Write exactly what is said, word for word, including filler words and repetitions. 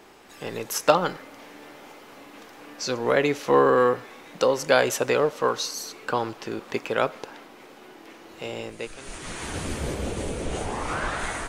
and it's done. It's ready for those guys at the Air Force come to pick it up, and they can